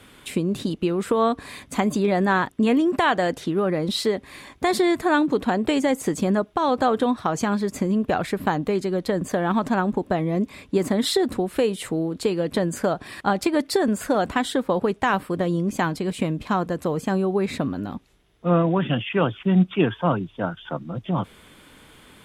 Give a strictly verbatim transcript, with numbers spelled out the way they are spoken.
群体，比如说残疾人啊、年龄大的体弱人士。但是特朗普团队在此前的报道中好像是曾经表示反对这个政策，然后特朗普本人也曾试图废除这个政策。呃，这个政策它是否会大幅的影响这个选票的走向，又为什么呢？呃，我想需要先介绍一下什么叫